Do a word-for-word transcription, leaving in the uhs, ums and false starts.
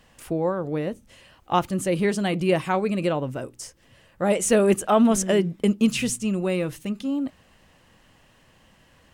for or with often say, here's an idea. How are we going to get all the votes? Right? So it's almost mm-hmm. a, an interesting way of thinking.